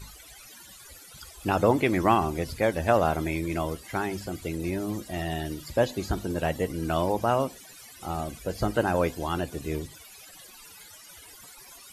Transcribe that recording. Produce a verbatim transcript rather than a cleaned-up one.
Now, don't get me wrong, it scared the hell out of me, you know, trying something new, and especially something that I didn't know about, uh, but something I always wanted to do.